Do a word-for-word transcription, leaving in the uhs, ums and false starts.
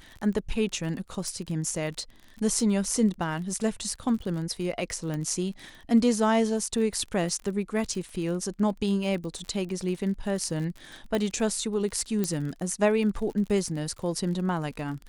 and the patron, accosting him, said, "The Signor Sindbad has left his compliments for your Excellency, and desires us to express the regret he feels at not being able to take his leave in person, but he trusts you will excuse him, as very important business calls him to Malaga."